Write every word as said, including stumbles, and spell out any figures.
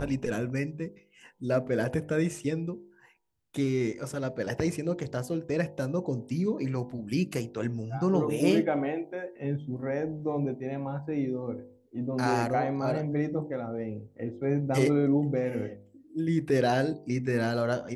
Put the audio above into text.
literalmente, la pelada te está diciendo que, o sea, la pelada está diciendo que está soltera estando contigo y lo publica y todo el mundo lo ve. Públicamente en su red donde tiene más seguidores y donde claro, caen más claro. en gritos que la ven. Eso es dándole eh, luz verde. Literal, literal. Ahora